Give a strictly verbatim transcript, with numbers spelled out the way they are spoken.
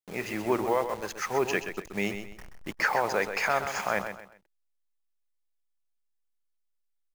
if you would work on this project with me, because I can't find